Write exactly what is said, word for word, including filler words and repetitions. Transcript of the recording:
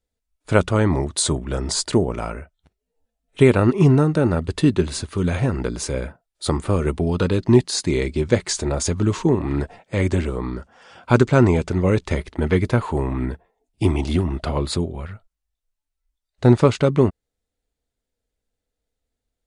för att ta emot solens strålar. Redan innan denna betydelsefulla händelse, som förebådade ett nytt steg i växternas evolution, ägde rum, hade planeten varit täckt med vegetation i miljontals år. Den första blom